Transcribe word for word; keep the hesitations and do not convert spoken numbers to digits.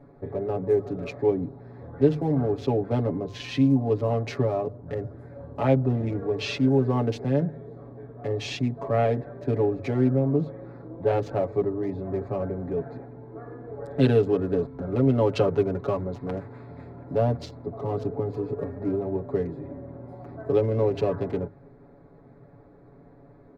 Like, I'm not there to destroy you. This woman was so venomous. She was on trial, and I believe when she was on the stand and she cried to those jury members, that's half of the reason they found him guilty. It is what it is. And let me know what y'all think in the comments, man. That's the consequences of dealing with crazy. So let me know what y'all think in the